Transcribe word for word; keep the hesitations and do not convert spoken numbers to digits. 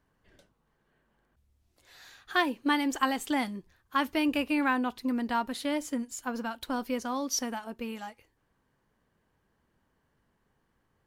Hi, my name's Alice Lynn. I've been gigging around Nottingham and Derbyshire since I was about twelve years old, so that would be like